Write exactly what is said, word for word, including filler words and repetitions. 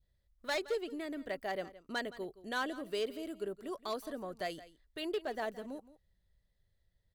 వైద్య విజ్ఞానం ప్రకారం మనకు నాలుగు వేర్వేరు గ్రూపులు అవసరమవుతాయి. పిండి పదార్థము